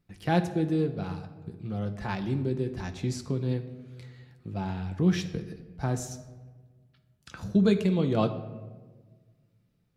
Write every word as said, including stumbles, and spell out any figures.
حرکت بده و اونا رو تعلیم بده، تجهیز کنه و رشد بده. پس خوبه که ما یاد